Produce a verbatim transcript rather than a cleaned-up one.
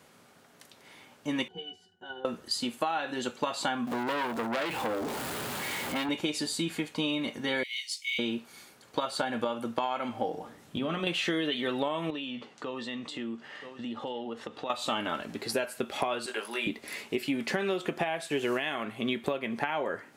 In the case of C five, there's a plus sign below the right hole. And in the case of C fifteen, there is a plus sign above the bottom hole. You want to make sure that your long lead goes into the hole with the plus sign on it, because that's the positive lead. If you turn those capacitors around and you plug in power,